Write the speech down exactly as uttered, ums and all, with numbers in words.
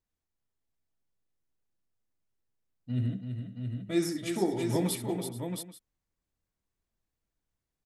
Uhum, uhum, uhum. Mas, tipo, vamos, vamos, vamos.